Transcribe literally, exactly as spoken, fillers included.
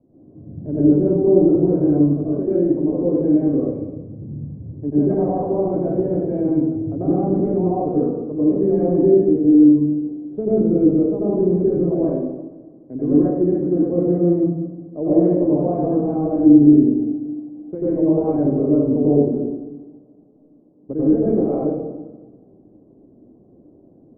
and the ten soldiers with him escaped from approaching ambush. In Jamahar Province, Afghanistan, a non-commissioned officer from the Libyan navigation team senses that something isn't right and directs the infantry platoon away from the five hundred pound I E D, saving the lives of a dozen soldiers. But if you think about it,